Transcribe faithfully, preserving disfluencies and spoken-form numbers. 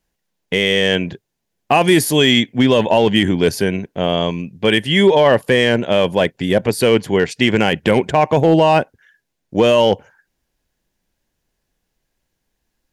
And obviously, we love all of you who listen. Um, but if you are a fan of like the episodes where Steve and I don't talk a whole lot, well,